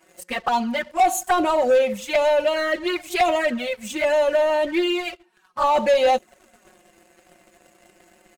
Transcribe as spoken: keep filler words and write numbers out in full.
Panny postanęły w zieleni, w zieleni, w zieleni, aby je